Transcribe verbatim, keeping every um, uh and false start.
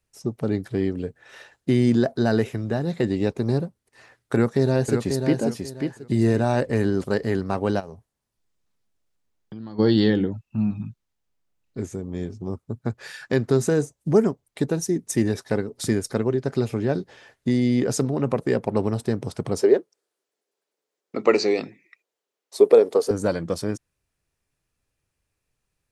Súper increíble. Y la, la legendaria que llegué a tener, creo que era ese Chispitas, y era el, re- el mago helado, El mago de hielo. Ujú. ese mismo. Entonces, bueno, ¿qué tal si, si descargo, si descargo ahorita Clash Royale y hacemos una partida por los buenos tiempos? ¿Te parece bien? Me parece bien. Súper, entonces dale, entonces